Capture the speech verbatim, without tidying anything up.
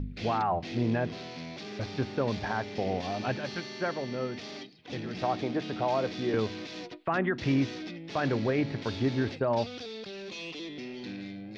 Wow. I mean, that's, that's just so impactful. Um, I, I took several notes as you were talking, just to call out a few. Find your peace, find a way to forgive yourself,